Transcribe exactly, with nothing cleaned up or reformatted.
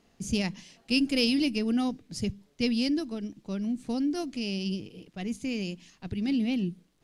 Decía, qué increíble que uno se esté viendo con, con un fondo que parece a primer nivel.